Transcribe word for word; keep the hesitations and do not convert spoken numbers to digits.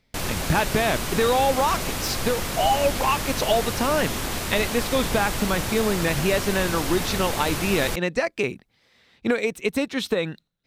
And Pat Bev, they're all Rockets. They're all Rockets all the time. And it, this goes back to my feeling that he hasn't had an original idea in a decade. You know, it's it's interesting.